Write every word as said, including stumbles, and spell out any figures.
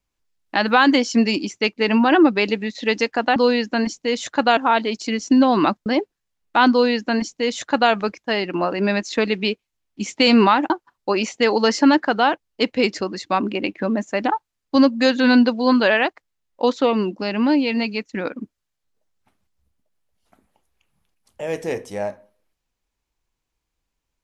Yani ben de şimdi isteklerim var ama belli bir sürece kadar da o yüzden işte şu kadar hale içerisinde olmaktayım. Ben de o yüzden işte şu kadar vakit ayırmalıyım. Evet, şöyle bir isteğim var. O isteğe ulaşana kadar epey çalışmam gerekiyor mesela. Bunu göz önünde bulundurarak o sorumluluklarımı yerine getiriyorum. Evet, evet ya.